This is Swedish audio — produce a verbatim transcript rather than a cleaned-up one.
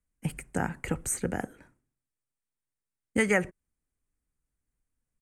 Äkta kroppsrebell. Jag hjälper